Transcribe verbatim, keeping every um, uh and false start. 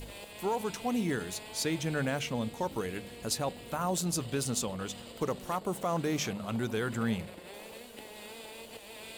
For over twenty years, Sage International Incorporated has helped thousands of business owners put a proper foundation under their dream.